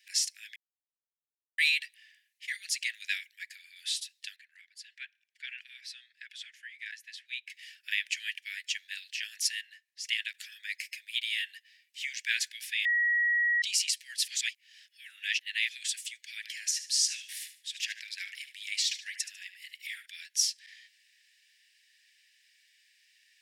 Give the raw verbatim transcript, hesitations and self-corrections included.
I'm Reed, here once again without my co-host, Duncan Robinson, but I've got an awesome episode for you guys this week. I am joined by Jamel Johnson, stand-up comic, comedian, huge basketball fan, D C Sports Fuzzy, and I host a few podcasts himself, so check those out, N B A Storytime and Airbuds.